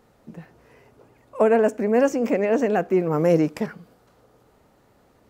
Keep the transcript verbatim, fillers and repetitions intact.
Ahora, las primeras ingenieras en Latinoamérica